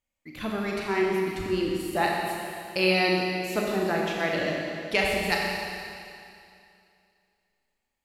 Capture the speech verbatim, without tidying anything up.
recovery times between sets, and sometimes I try to guess exactly